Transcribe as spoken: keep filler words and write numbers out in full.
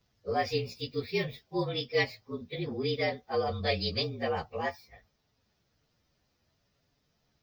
Les institucions públiques contribuïren a l'embelliment de la plaça.